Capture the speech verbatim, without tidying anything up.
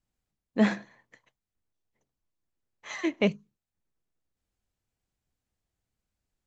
Es-